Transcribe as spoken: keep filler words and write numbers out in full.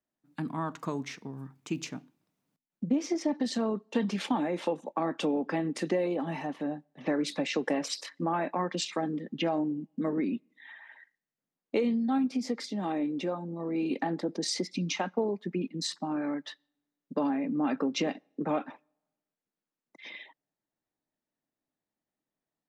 an art coach or teacher. This is episode twenty-five of Art Talk, and today I have a very special guest, my artist friend Joan Marie. In nineteen sixty-nine, Joan Marie entered the Sistine Chapel to be inspired by Michael Jackson. By...